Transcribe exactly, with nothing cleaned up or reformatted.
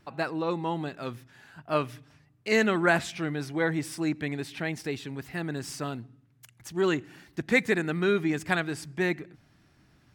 That low moment of, of in a restroom is where he's sleeping in this train station with him and his son. It's really depicted in the movie as kind of this big